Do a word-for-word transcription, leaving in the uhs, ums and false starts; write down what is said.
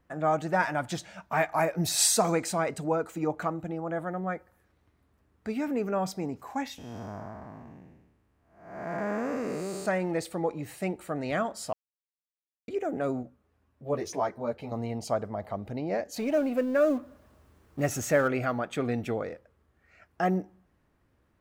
and I'll do that. And I've just, I, I am so excited to work for your company and whatever. And I'm like, but you haven't even asked me any questions. Saying this from what you think from the outside. You don't know what it's like working on the inside of my company yet. So you don't even know necessarily how much you'll enjoy it. And